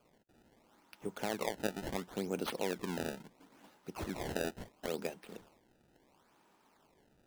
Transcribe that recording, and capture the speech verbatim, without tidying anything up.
You can't offer me something that is already known, Beatrice said arrogantly.